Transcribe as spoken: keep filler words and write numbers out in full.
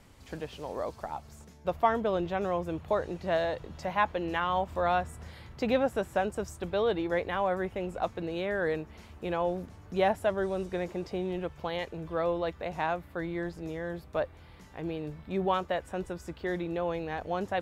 traditional row crops. The Farm Bill in general is important to, to happen now for us, to give us a sense of stability. Right now everything's up in the air, and you know, yes, everyone's going to continue to plant and grow like they have for years and years, but I mean, you want that sense of security knowing that once I